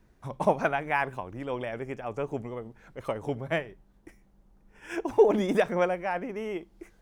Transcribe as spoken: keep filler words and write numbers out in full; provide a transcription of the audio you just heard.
พนักงานของที่โรงแรมนี่คือจะเอาเสื้อคลุมก็ไปคอยคุมให้โอ้ดีจังพนักงานที่นี่